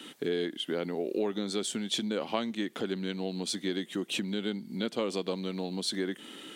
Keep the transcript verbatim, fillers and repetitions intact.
Ee, yani o organizasyon içinde hangi kalemlerin olması gerekiyor, kimlerin, ne tarz adamların olması gerekiyor?